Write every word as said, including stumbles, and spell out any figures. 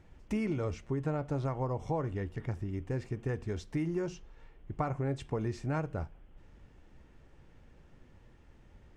Τήλος που ήταν από τα ζαγοροχώρια και καθηγητές και τέτοιο. Στήλιος, υπάρχουν έτσι πολλοί στην Άρτα?